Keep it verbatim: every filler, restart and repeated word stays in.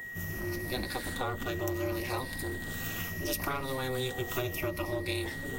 Getting a couple power play goals really helped, and I'm just proud of the way we, we played throughout the whole game.